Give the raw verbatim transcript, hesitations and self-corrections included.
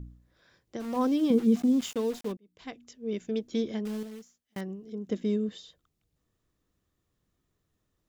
The morning and evening shows will be packed with meaty analysis and interviews.